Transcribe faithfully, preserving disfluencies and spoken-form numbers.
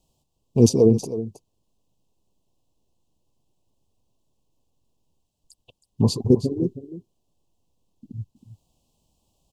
اسأل انت. مصادر.